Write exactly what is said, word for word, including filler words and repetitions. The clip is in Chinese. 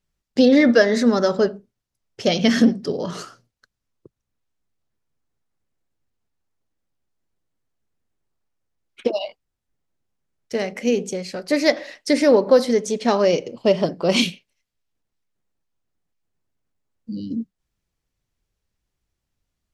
比日本什么的会便宜很多。对，可以接受，就是就是我过去的机票会会很贵。嗯，